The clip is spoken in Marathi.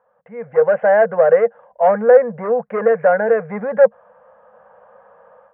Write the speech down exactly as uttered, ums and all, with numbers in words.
ही व्यवसायाद्वारे ऑनलाईन देऊ केल्या जाणाऱ्या विविध